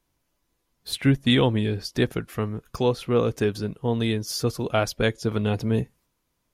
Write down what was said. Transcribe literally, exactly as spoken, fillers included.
Struthiomias differed from close relatives only in subtle aspects of anatomy.